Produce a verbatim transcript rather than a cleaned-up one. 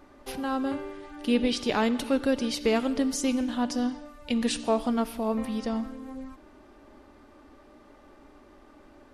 Aufnahme gebe ich die Eindrücke, die ich während dem Singen hatte, in gesprochener Form wieder.